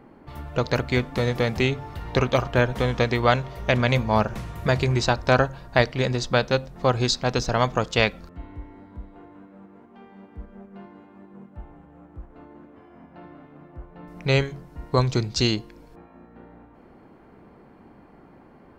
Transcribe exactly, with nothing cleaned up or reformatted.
Doctor Cute twenty twenty, Truth Order twenty twenty-one, and many more, making this actor highly anticipated for his latest drama project. Name: Hwang Jun-ji.